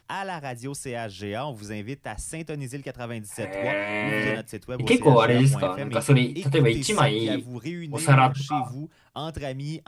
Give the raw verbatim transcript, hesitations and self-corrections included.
à la radio C H G A. On vous invite à syntoniser le quatre-vingt-dix-sept point trois ou via notre site web au 結構あれですか、なんかそれ例えばいちまいお皿とかentre amis